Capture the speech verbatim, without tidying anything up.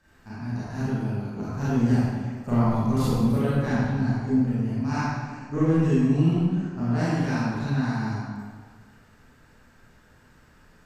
แต่ถ้าเรือหลักท่าเรือใหญ่กรองผสมก็ได้การพัฒนาขึ้นเป็นอย่างมากรวมไปถึงได้มีการพัฒนา